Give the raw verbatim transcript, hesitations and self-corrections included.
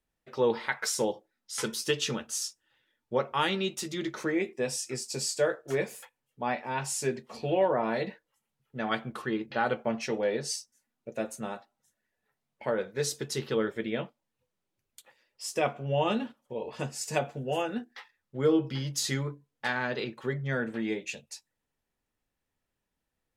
cyclohexyl substituents. What I need to do to create this is to start with my acid chloride. Now I can create that a bunch of ways, but that's not part of this particular video. Step one, well, step one will be to add a Grignard reagent.